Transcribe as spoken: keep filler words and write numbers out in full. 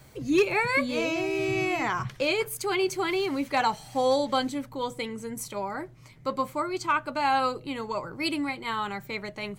year. Yeah. It's twenty twenty, and we've got a whole bunch of cool things in store. But before we talk about, you know, what we're reading right now and our favorite things,